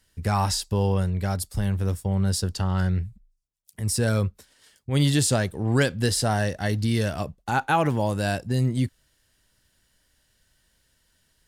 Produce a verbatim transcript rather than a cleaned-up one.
the gospel and God's plan for the fullness of time. And so when you just like rip this idea up out of all that, then you